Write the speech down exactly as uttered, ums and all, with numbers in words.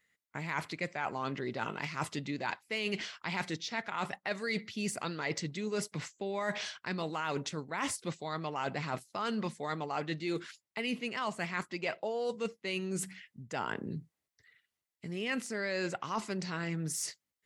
I have to get that laundry done. I have to do that thing. I have to check off every piece on my to-do list before I'm allowed to rest, before I'm allowed to have fun, before I'm allowed to do anything else. I have to get all the things done. And the answer is oftentimes